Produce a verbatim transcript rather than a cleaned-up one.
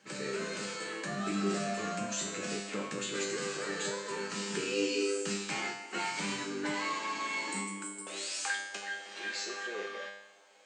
El lugar con música de todos los tiempos. Kiss F M. Kiss F M.